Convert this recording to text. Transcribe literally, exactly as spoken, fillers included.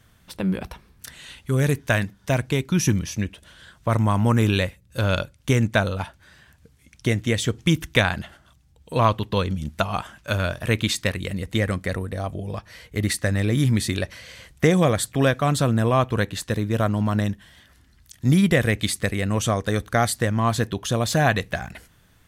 myötä? Joo, erittäin tärkeä kysymys nyt varmaan monille ö, kentällä kenties jo pitkään laatutoimintaa ö, rekisterien ja tiedonkeruiden avulla edistäneille ihmisille. T H L tulee kansallinen laaturekisteriviranomainen niiden rekisterien osalta, jotka S T M-asetuksella säädetään